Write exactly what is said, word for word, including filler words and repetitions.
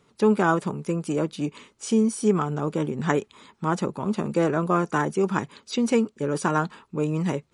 宗教同政治有住千絲萬縷嘅聯繫。馬槽廣場嘅兩個大招牌宣稱耶路撒冷永遠係